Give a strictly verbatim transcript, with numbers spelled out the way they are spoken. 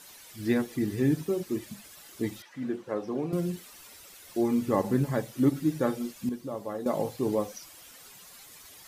sehr viel Hilfe durch, durch viele Personen und ja, bin halt glücklich, dass es mittlerweile auch sowas